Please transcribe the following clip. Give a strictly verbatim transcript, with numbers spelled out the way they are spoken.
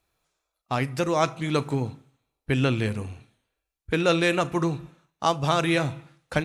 ఆ ఇద్దరు ఆత్మీయులకు పిల్లలు లేరు. పిల్లలు లేనప్పుడు ఆ భార్య